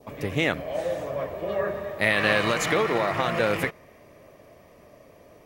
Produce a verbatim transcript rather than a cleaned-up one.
to him. And uh, let's go to our Honda victory.